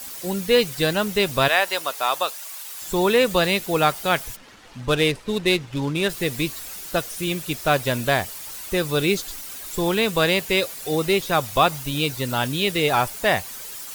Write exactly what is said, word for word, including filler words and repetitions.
उं'दे जनम दे ब'रै दे मताबक सोह्‌लें ब'रें कोला घट्ट बरेसू दे जूनियर्स दे बिच्च तकसीम कीता जंदा ऐ ते वरिश्ठ सोह्‌लें ब'रें ते ओह्दे शा बद्ध दियें जनानियें दे आस्तै